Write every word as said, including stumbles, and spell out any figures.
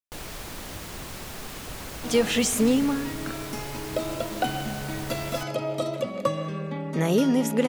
Девший снимок, наивный взгляд.